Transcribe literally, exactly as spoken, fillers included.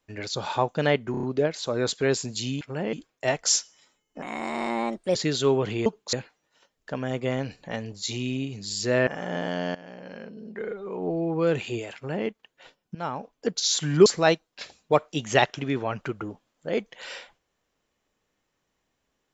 So how can I do that? So I just press G, right, X, and place is over here. Come again and G, Z, and over here, right? Now it looks like what exactly we want to do, right?